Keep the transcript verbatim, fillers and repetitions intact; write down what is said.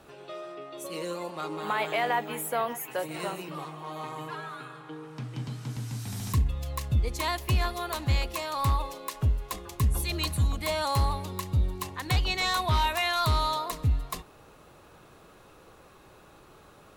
my elabi songs dot com. The Jeffy I'm gonna make it oh. See me today oh. I'm making it warrior oh.